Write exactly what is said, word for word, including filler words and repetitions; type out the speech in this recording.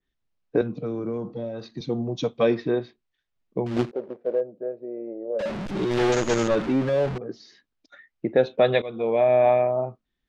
Centro de Europa, es que son muchos países con gustos diferentes y bueno, y yo creo que los latinos, pues quizá España cuando va